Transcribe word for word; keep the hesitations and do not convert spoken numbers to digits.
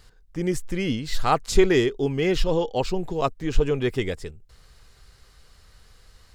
তিনি স্ত্রী, সাত ছেলে ও মেয়েসহ অসংখ্য আত্মীয়স্বজন রেখে গেছেন